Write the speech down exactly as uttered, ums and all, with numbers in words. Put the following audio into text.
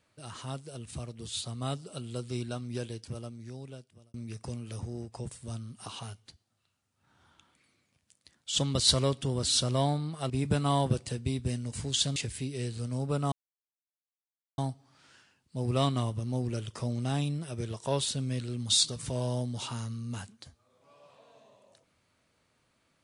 अहद अल फर्दुस Samad अल्लज़ी lump यलिद वलम यूलद वलम यकुन लहू कुफुवन अहद। सुम्मा सलातु वस्सलाम अला हबीबिना व तबीब नुफूसिना शफीए ज़ुनूबिना मौलाना व मौला अल कौनैन अबिल क़ासिम अल मुस्तफ़ा मुहम्मद।